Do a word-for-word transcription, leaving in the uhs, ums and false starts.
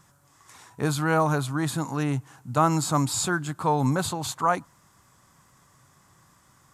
Israel has recently done some surgical missile strike